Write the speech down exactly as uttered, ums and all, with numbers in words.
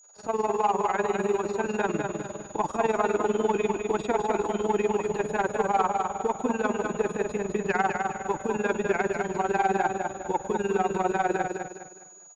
صلى الله عليه وسلم. وخير الأمور وشر الأمور محدثاتها وكل محدثة بدعة وكل بدعة ضلالة وكل ضلالة